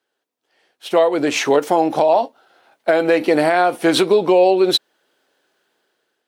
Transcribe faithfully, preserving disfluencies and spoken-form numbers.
Start with a short phone call, and they can have physical goal and